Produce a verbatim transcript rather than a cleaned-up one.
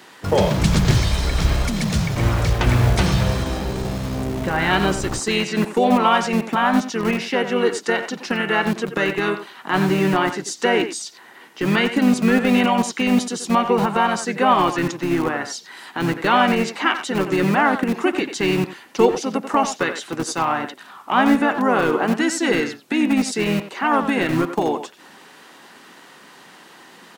Guyana succeeds in formalizing plans to reschedule its debt to Trinidad and Tobago and the United States. Jamaicans moving in on schemes to smuggle Havana cigars into the U S, and the Guyanese captain of the American cricket team talks of the prospects for the side. I'm Yvette Rowe, and this is B B C Caribbean Report.